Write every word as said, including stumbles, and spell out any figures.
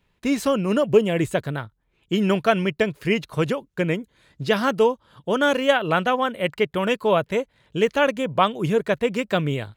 ᱛᱤᱥᱦᱚᱸ ᱱᱩᱱᱟᱹᱜ ᱵᱟᱹᱧ ᱟᱹᱲᱤᱥ ᱟᱠᱟᱱᱟ ! ᱤᱧ ᱱᱚᱝᱠᱟᱱ ᱢᱤᱫᱴᱟᱝ ᱯᱷᱨᱤᱡᱽ ᱠᱷᱚᱡᱚᱜ ᱠᱟᱹᱱᱟᱹᱧ ᱡᱟᱦᱟᱸ ᱫᱚ ᱚᱱᱟ ᱨᱮᱭᱟᱜ ᱞᱟᱸᱫᱟᱣᱟᱱ ᱮᱴᱠᱮᱴᱚᱬᱮ ᱠᱚ ᱟᱛᱮ ᱞᱮᱛᱟᱲ ᱜᱮ ᱵᱟᱝ ᱩᱭᱦᱟᱹᱨ ᱠᱟᱛᱮ ᱜᱮ ᱠᱟᱹᱢᱤᱭᱟ ᱾